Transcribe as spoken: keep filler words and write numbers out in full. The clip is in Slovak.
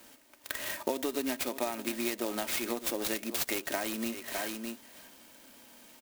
Od dňa, čo Pán vyviedol našich otcov z egyptskej krajiny, krajiny